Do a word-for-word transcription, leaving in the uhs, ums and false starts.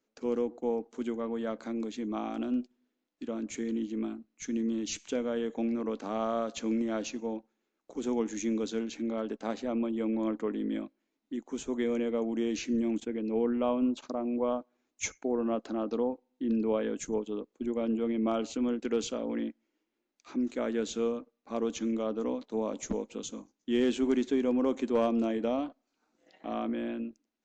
더럽고 부족하고 약한 것이 많은 이러한 죄인이지만 주님이 십자가의 공로로 다 정리하시고 구속을 주신 것을 생각할 때 다시 한번 영광을 돌리며 이 구속의 은혜가 우리의 심령 속에 놀라운 사랑과 축복으로 나타나도록 인도하여 주옵소서. 부족한 종의 말씀을 들었사오니 함께하셔서 바로 증가하도록 도와주옵소서. 예수 그리스도 이름으로 기도합나이다. 아멘.